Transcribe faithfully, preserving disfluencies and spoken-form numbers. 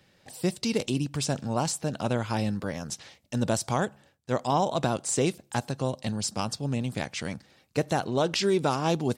fifty to eighty percent less than other high-end brands. And the best part? They're all about safe, ethical, and responsible manufacturing. Get that luxury vibe